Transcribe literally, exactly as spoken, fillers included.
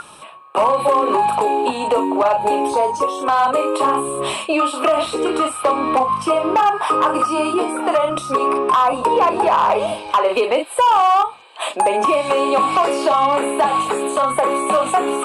Powolutku i dokładnie, przecież mamy czas. Już wreszcie czystą pupcię mam. A gdzie jest ręcznik? Ajajaj. Ale wiemy co? Będziemy nią potrząsać, wstrząsać, wstrząsać.